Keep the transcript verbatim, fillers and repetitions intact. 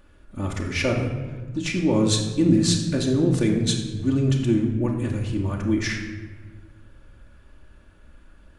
After a shudder, that she was, in this as in all things, willing to do whatever he might wish.